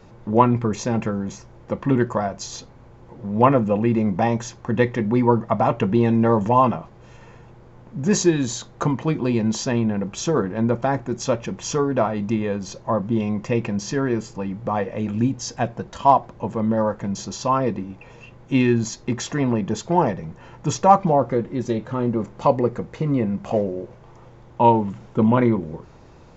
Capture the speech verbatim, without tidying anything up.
one percenters, the plutocrats, one of the leading banks predicted we were about to be in nirvana. This is completely insane and absurd, and the fact that such absurd ideas are being taken seriously by elites at the top of American society is extremely disquieting. The stock market is a kind of public opinion poll of the money lord.